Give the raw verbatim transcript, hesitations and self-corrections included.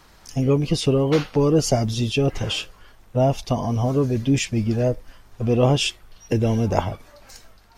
هنگامی که سراغ بار سبزیجاتش رفت تا آنها را به دوش بگیرد و به راهش ادامه دهد